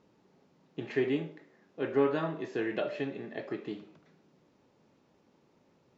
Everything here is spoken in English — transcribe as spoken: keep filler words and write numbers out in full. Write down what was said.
in trading A drawdown is A reduction in equity